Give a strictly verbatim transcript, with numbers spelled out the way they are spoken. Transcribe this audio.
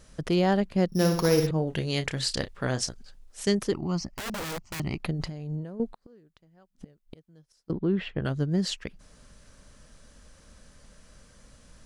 but the attic had no great holding interest at present, since it was evident that it contained no clue to help them in the solution of the mystery.